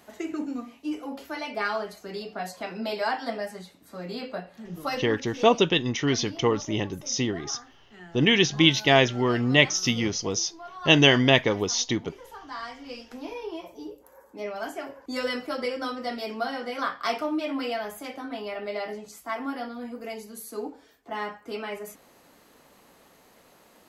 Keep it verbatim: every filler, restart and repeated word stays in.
Tem uma. E o que foi legal de Floripa, acho que a melhor lembrança de Floripa foi... Character felt a bit intrusive towards the end of the series. The nudist beach guys were next to useless, and their mecha was stupid. Minha irmã nasceu. E eu lembro que eu dei o nome da minha irmã, eu dei lá. Aí como minha irmã ia nascer também, era melhor a gente estar morando no Rio Grande do Sul pra ter mais assim.